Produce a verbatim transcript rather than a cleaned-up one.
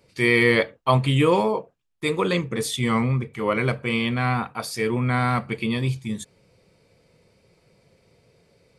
Te- aunque yo tengo la impresión de que vale la pena hacer una pequeña distinción